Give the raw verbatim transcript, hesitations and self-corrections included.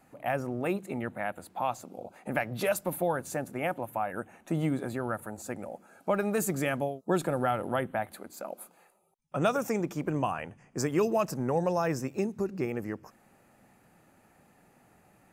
as late in your path as possible. In fact, just before it's sent to the amplifier to use as your reference signal. But in this example, we're just going to route it right back to itself. Another thing to keep in mind is that you'll want to normalize the input gain of your